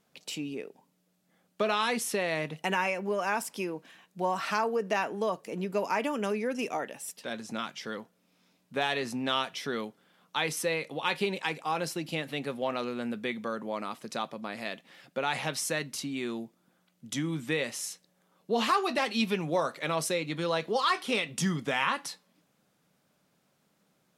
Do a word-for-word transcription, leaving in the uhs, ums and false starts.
to you. But I said... And I will ask you, well, how would that look? And you go, I don't know, you're the artist. That is not true. That is not true. I say, well, I can't, I honestly can't think of one other than the Big Bird one off the top of my head. But I have said to you, do this. Well, how would that even work? And I'll say it, you'll be like, well, I can't do that.